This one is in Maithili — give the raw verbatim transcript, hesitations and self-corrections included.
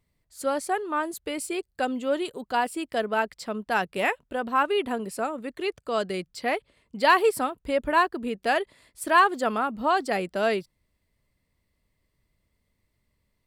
श्वसन मांसपेशीक कमजोरी उकासी करबाक क्षमताकेँ प्रभावी ढंगसँ विकृत कऽ दैत छै जाहिसँ फेफड़ाक भीतर स्राव जमा भऽ जाइत अछि।